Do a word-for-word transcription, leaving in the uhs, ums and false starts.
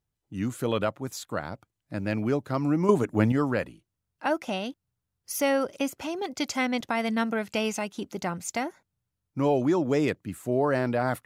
You fill it up with scrap, and then we'll come remove it when you're ready. Okay. So is payment determined by the number of days I keep the dumpster? No, we'll weigh it before and after.